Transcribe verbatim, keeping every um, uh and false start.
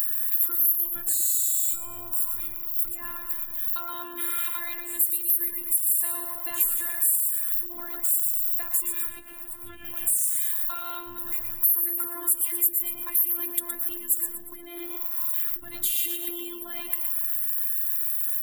It's so funny. Yeah. Um, operating this meeting room, so that's the dress. Lawrence, absolutely. Um, for the girls, here's the thing. I feel like Dorothy is gonna win it, but it should be like